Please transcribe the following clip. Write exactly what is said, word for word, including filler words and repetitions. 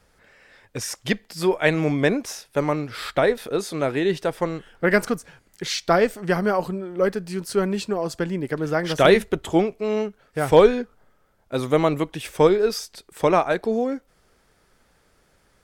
Es gibt so einen Moment, wenn man steif ist, und da rede ich davon... Weil ganz kurz, steif, wir haben ja auch Leute, die uns zuhören, nicht nur aus Berlin. Ich kann mir sagen, dass steif, betrunken, ja. voll, also wenn man wirklich voll ist, voller Alkohol.